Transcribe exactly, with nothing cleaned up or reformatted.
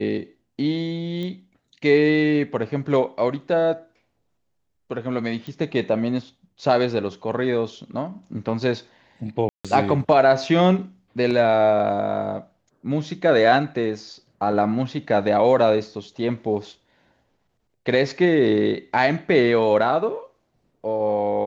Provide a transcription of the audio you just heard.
Eh, y que, por ejemplo, ahorita, por ejemplo, me dijiste que también es- sabes de los corridos, ¿no? Entonces, Un poco, a sí. comparación de la música de antes a la música de ahora, de estos tiempos, ¿crees que ha empeorado o